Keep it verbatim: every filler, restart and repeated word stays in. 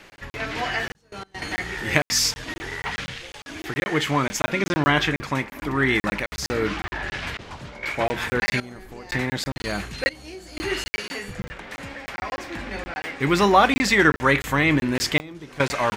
Yes. Forget which one. It's I think it's in Ratchet and Clank three, like episode twelve, thirteen, or fourteen or something. Yeah. But it is interesting because how else would you know about it? It was a lot easier to break frame in this game because our